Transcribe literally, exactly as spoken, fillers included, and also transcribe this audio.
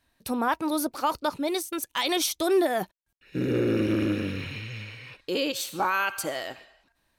Tomatensoße braucht noch mindestens eine Stunde. Hm. Ich warte.